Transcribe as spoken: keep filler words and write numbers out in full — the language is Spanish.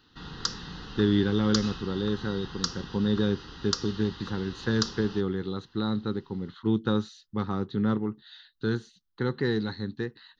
de vivir al lado de la naturaleza, de conectar con ella, de, de, de pisar el césped, de oler las plantas, de comer frutas bajadas de un árbol. Entonces, creo que la gente,